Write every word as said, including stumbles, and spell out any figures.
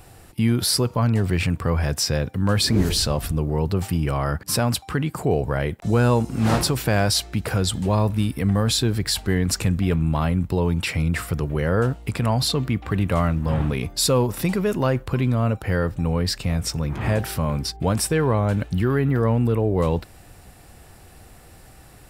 You slip on your Vision Pro headset, immersing yourself in the world of V R. Sounds pretty cool, right? Well, not so fast, because while the immersive experience can be a mind-blowing change for the wearer, it can also be pretty darn lonely. So think of it like putting on a pair of noise-canceling headphones. Once they're on, you're in your own little world,